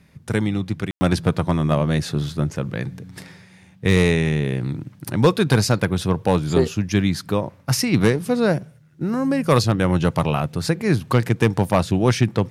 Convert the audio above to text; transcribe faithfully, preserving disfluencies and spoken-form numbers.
tre minuti prima rispetto a quando andava messo sostanzialmente. E, è molto interessante a questo proposito, sì. Suggerisco. Ah sì, beh, forse, non mi ricordo se ne abbiamo già parlato. Sai che qualche tempo fa sul Washington